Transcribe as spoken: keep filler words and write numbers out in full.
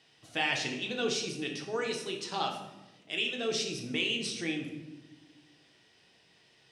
fashion. Even though she's notoriously tough, and even though she's mainstream,